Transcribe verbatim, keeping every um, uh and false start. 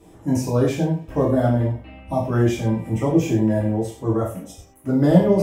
Installation, programming, operation, and troubleshooting manuals were referenced. The manuals